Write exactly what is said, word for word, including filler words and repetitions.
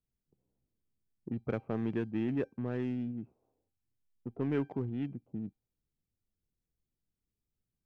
e pra família dele, mas eu tô meio corrido que